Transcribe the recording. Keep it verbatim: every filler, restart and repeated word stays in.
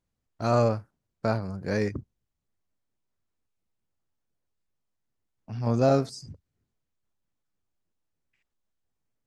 اه، فاهمك، اي. هو ده بس.